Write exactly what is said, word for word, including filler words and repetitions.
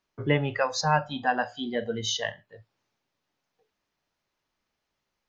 Problemi causati dalla figlia adolescente.